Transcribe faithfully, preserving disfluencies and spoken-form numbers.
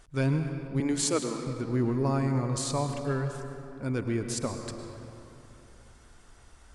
Then we knew suddenly that we were lying on a soft earth and that we had stopped.